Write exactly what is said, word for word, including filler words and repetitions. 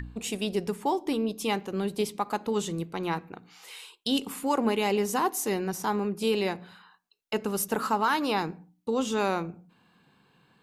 в виде дефолта эмитента, но здесь пока тоже непонятно. И форма реализации на самом деле этого страхования тоже